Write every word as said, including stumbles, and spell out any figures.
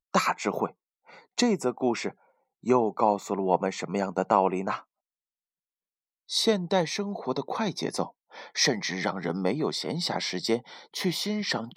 大智慧。这则故事又告诉了我们什么样的道理呢？现代生活的快节奏，甚至让人没有闲暇时间去欣赏